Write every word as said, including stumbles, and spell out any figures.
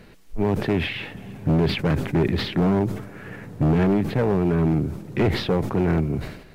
آتش نسبت به اسلام نمیتوانم احصا کنم